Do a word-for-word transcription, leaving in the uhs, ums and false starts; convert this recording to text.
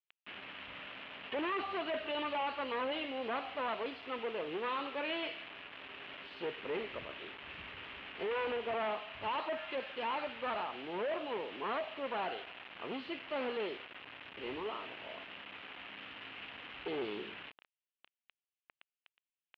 पुनश्च जे प्रेम जात नहीं मु भक्त व वैष्णव बोले अभिमान करे से प्रेम कपटी एमानकर कापट्य त्याग द्वारा मुहुर्मुहु महत् कृपारे अभिषिक्त हेले प्रेम लाभ ए